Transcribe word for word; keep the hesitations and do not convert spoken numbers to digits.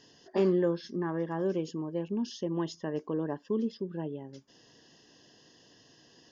En los navegadores modernos se muestra de color azul y subrayado.